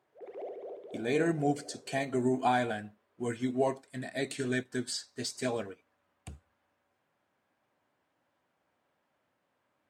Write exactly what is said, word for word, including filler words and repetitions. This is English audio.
He later moved to Kangaroo Island, where he worked in an eucalyptus distillery.